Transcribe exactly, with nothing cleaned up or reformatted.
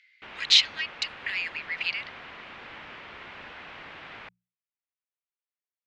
What shall I do? Naomi repeated.